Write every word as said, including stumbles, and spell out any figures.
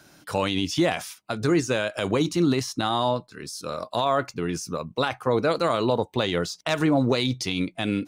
coin E T F. Uh, there is a, a waiting list now. There is uh, ARK, there is uh, BlackRock. There, there are a lot of players, everyone waiting. And